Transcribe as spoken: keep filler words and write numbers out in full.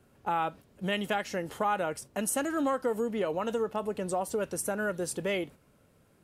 uh, manufacturing products. And Senator Marco Rubio, one of the Republicans also at the center of this debate,